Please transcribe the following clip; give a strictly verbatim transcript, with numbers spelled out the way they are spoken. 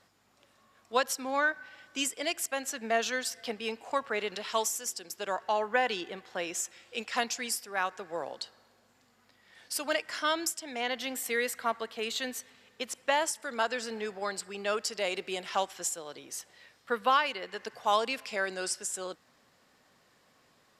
What's more, these inexpensive measures can be incorporated into health systems that are already in place in countries throughout the world. So when it comes to managing serious complications, it's best for mothers and newborns we know today to be in health facilities, provided that the quality of care in those facilities